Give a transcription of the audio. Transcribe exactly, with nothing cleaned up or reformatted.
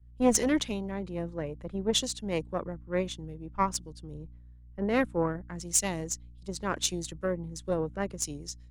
He has entertained an idea of late that he wishes to make what reparation may be possible to me, and therefore, as he says, he does not choose to burden his will with legacies,